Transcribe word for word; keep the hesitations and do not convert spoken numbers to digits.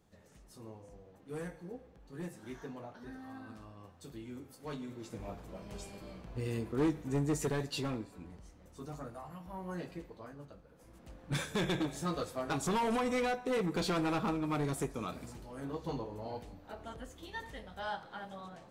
その予約をとりあえず入れてもらってとか、ちょっとそこは優遇してもらってもらいましたね。えー、これ全然世代で違うんですね。そうだから奈良ファンはね結構大変だったみたいです。おじさんたちからその思い出があって昔は奈良ファンがまれがセットなんです。大変だったんだろうな。あと私気になってるのがあの